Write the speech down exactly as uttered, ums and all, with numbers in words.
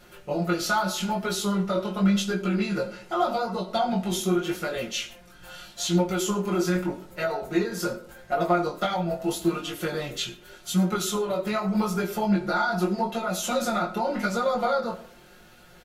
Vamos pensar, se uma pessoa está totalmente deprimida, ela vai adotar uma postura diferente. Se uma pessoa, por exemplo, é obesa, ela vai adotar uma postura diferente. Se uma pessoa ela tem algumas deformidades, algumas alterações anatômicas, ela vai adotar.